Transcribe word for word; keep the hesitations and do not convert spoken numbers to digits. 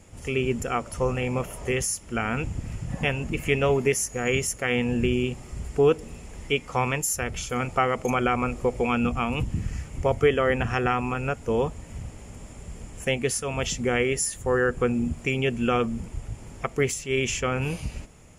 The actual name of this plant, and if you know this guys, kindly put a comment section para po malaman ko kung ano ang popular na halaman na to. Thank you so much guys for your continued love, appreciation